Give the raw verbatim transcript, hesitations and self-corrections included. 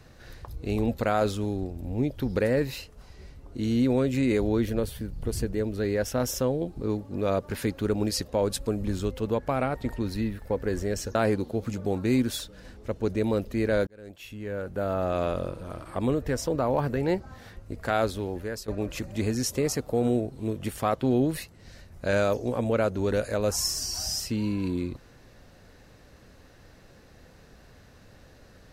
em um prazo muito breve, e onde hoje nós procedemos aí a essa ação. Eu, a Prefeitura Municipal disponibilizou todo o aparato, inclusive com a presença do Corpo de Bombeiros, para poder manter a garantia da a manutenção da ordem, né? E caso houvesse algum tipo de resistência, como no, de fato houve, é, a moradora ela se